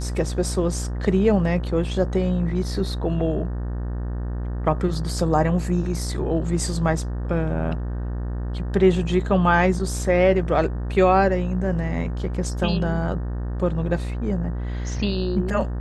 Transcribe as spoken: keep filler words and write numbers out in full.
que as pessoas criam, né? Que hoje já tem vícios como o próprio uso do celular é um vício, ou vícios mais ah, que prejudicam mais o cérebro, a- pior ainda, né? Que é a questão Sim, da pornografia, né? sim. Então,